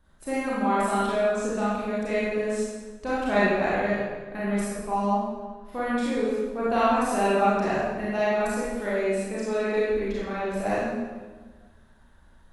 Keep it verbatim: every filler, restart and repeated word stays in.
Saying no more, Sancho, said Don Quixote at this, don't try to better it, and risk a fall, for in truth what thou hast said about death in thy rustic phrase is what a good preacher might have said.